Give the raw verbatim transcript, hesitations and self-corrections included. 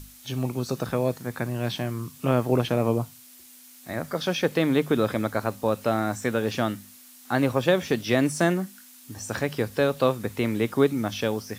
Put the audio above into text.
יש מול קבוצות אחרות, וכנראה שהם לא יעברו לשלב הבא. אני דווקא חושב שטים ליקוויד הולכים לקחת פה את הסיד הראשון. אני חושב שג'נסן משחק יותר טוב בטים ליקוויד מאשר הוא שיחק